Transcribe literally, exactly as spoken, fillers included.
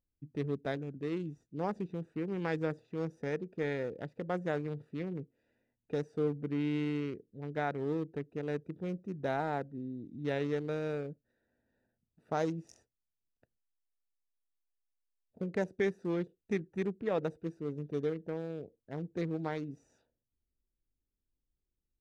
de terror tailandês. Não assisti um filme, mas eu assisti uma série que é, acho que é baseada em um filme, que é sobre uma garota que ela é tipo uma entidade, e aí ela faz com que as pessoas ti- tire o pior das pessoas, entendeu? Então é um terror mais